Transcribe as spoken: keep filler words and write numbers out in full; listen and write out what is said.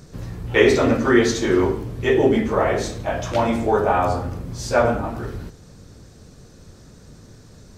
Based on the Prius two, it will be priced at twenty-four thousand seven hundred dollars.